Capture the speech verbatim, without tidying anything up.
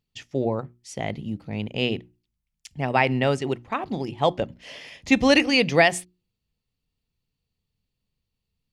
for said Ukraine aid. Now, Biden knows it would probably help him to politically address